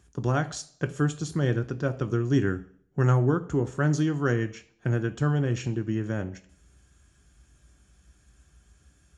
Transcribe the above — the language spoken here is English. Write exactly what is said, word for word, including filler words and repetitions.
The blacks, at first dismayed at the death of their leader, were now worked to a frenzy of rage and a determination to be avenged.